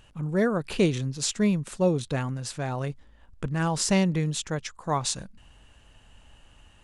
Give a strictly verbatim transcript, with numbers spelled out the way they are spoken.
On rare occasions a stream flows down this valley, but now sand dunes stretch across it.